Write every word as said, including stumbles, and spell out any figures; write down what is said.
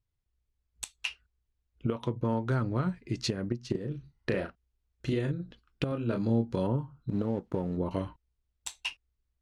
Lwoko bongo gangwa I ceng abicel tek pien tol lamo bongo nongo opong woko.